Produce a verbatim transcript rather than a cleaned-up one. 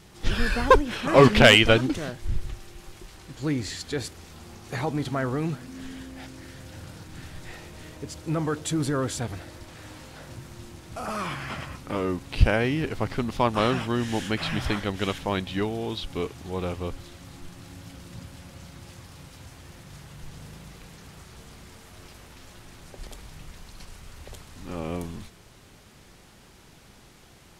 You're badly hurt. Okay then. Please, just help me to my room. It's number two oh seven. Okay, if I couldn't find my own room, what makes me think I'm going to find yours, but whatever. Um...